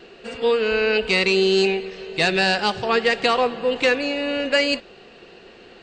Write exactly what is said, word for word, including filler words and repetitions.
رزق كريم كما أخرجك ربك من بيتك